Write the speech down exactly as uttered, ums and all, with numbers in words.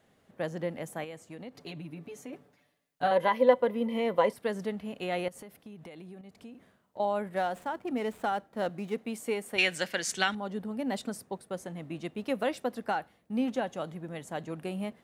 President S I S unit A B V P से, राहिला परवीन है वाइस प्रेसिडेंट हैं ए आई एस एफ की दिल्ली यूनिट की, और साथ ही मेरे साथ बीजेपी से सैयद ज़फ़र इस्लाम मौजूद होंगे, नेशनल स्पोक्स पर्सन हैं बीजेपी के। वरिष्ठ पत्रकार नीरजा चौधरी भी मेरे साथ जुड़ गई हैं।